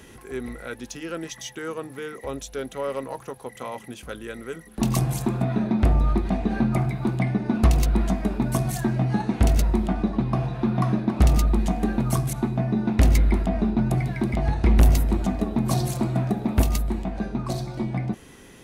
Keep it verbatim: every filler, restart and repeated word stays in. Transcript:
eben, äh, die Tiere nicht stören will und den teuren Octocopter auch nicht verlieren will.